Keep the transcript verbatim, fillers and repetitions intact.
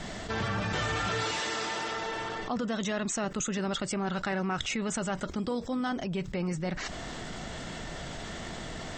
Altıдағы жарым саат ушул жана башка темаларга кайрылмакчыбыз. Азаттыктын толкунунан кетпеңиздер.